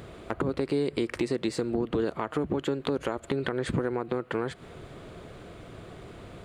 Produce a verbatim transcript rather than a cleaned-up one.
আঠেরো থেকে একত্রিশে ডিসেম্বর দু হাজার আঠেরো পর্যন্ত ড্রাফটিং ট্রান্সফারের মাধ্যমে ট্রান্স